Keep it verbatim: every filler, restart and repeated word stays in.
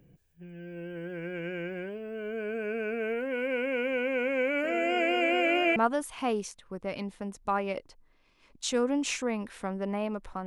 Mothers haste with their infants by it. Children shrink from the name upon